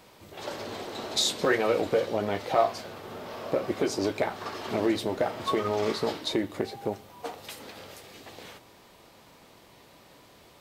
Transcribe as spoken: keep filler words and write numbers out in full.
spring a little bit when they're cut, but because there's a gap, a reasonable gap between them all, it's not too critical.